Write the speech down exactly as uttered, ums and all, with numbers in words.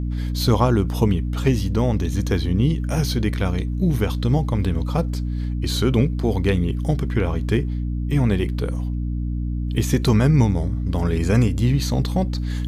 sera le premier président des États-Unis à se déclarer ouvertement comme démocrate, et ce donc pour gagner en popularité et en électeurs. Et c'est au même moment, dans les années dix-huit cent trente,